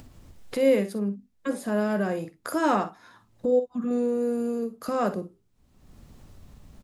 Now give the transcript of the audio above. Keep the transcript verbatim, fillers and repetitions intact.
で、その、まず皿洗いか、ホールカード